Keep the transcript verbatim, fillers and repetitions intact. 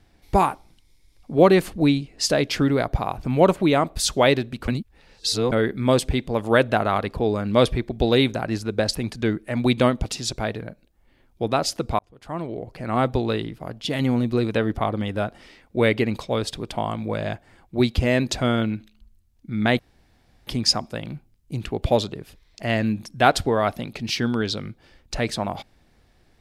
But what if we stay true to our path? And what if we aren't persuaded because so, you know, most people have read that article and most people believe that is the best thing to do and we don't participate in it? Well, that's the path we're trying to walk. And I believe, I genuinely believe with every part of me that we're getting close to a time where we can turn making something into a positive. And that's where I think consumerism takes on a